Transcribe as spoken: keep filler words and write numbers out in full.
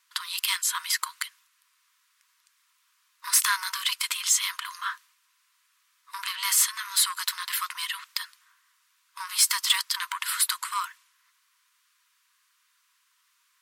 Och de gick ensam i skogen. Hon stannade och ryckte till sig en blomma. Hon blev ledsen när hon såg att hon hade fått med roten. Hon visste att rötterna borde få stå kvar.